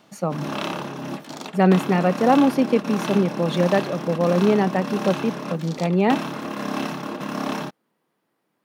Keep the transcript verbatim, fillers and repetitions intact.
Som. Zamestnávateľa musíte písomne požiadať o povolenie na takýto typ podnikania